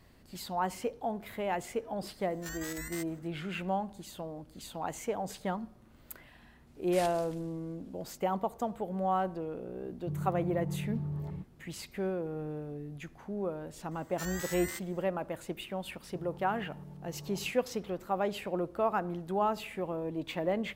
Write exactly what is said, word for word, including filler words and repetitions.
qui sont assez ancrées, assez anciennes, des, des, des jugements qui sont, qui sont assez anciens. Et euh, bon, c'était important pour moi de, de travailler là-dessus, puisque euh, du coup, euh, ça m'a permis de rééquilibrer ma perception sur ces blocages. Euh, ce qui est sûr, c'est que le travail sur le corps a mis le doigt sur euh, les challenges